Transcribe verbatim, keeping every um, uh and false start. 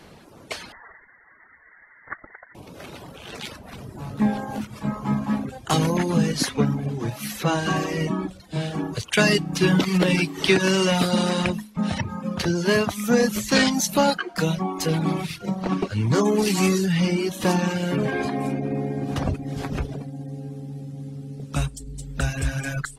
Always when we fight, I try to make you laugh, till everything's forgotten. I know you hate that.